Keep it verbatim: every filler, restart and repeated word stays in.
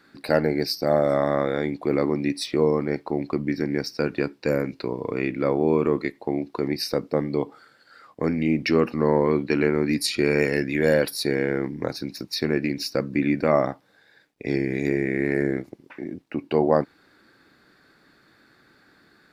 il cane che sta in quella condizione, comunque bisogna stargli attento, e il lavoro che comunque mi sta dando ogni giorno delle notizie diverse, una sensazione di instabilità e e tutto quanto.